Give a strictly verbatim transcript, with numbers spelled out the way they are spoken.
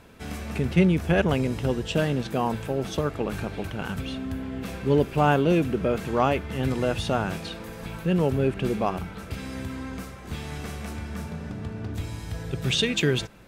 Continue pedaling until the chain has gone full circle a couple times. We'll apply lube to both the right and the left sides. Then we'll move to the bottom. The procedure is